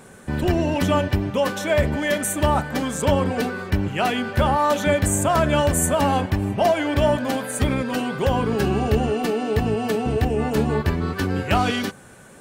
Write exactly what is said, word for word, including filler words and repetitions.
Tužan dočekujem svaku zoru, ja im kažem sanjao sam moju rodnu Crnu Goru.